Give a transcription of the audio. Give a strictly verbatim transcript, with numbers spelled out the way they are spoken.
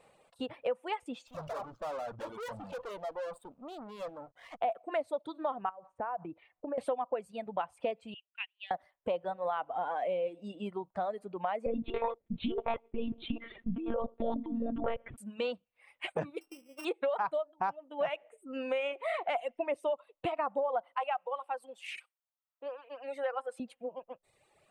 que eu fui assistir... Eu fui falar dele eu fui assistir aquele negócio, menino, é, começou tudo normal, sabe? Começou uma coisinha do basquete, o carinha pegando lá é, e, e lutando e tudo mais, e aí de repente virou todo mundo X-Men. Virou todo mundo X-Men. É, começou, pega a bola, aí a bola faz uns... uns negócios assim, tipo...